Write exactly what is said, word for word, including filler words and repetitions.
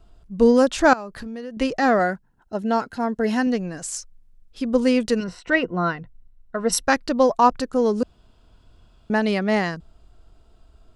Boulatruelle committed the error of not comprehending this. He believed in the straight line, a respectable optical illusion, many a man.